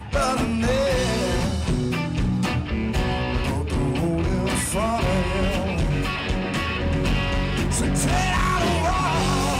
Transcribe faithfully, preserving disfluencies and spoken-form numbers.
So